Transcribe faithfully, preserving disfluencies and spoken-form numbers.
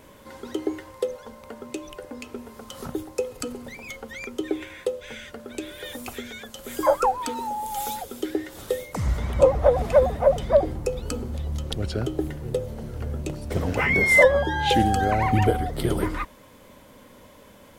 What's that? He's gonna win this. Shooting guy. You better kill him.